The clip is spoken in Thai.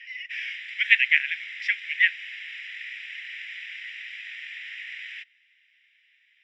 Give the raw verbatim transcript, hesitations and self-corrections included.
ไม่เคยแต่งงานเลยเชื่อผมเนี่ย